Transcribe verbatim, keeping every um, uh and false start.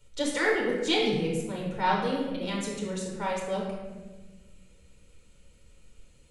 Just earned it with Ginny, he explained proudly, in answer to her surprised look.